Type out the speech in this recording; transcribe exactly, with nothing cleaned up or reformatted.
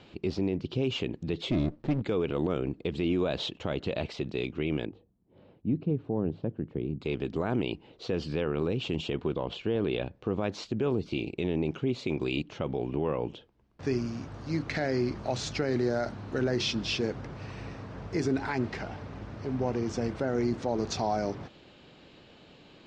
is an indication the two could go it alone if the U S tried to exit the agreement. U K Foreign Secretary David Lammy says their relationship with Australia provides stability in an increasingly troubled world. The U K-Australia relationship is an anchor in what is a very volatile